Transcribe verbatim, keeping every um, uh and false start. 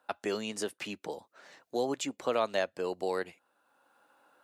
billions of people, what would you put on that billboard?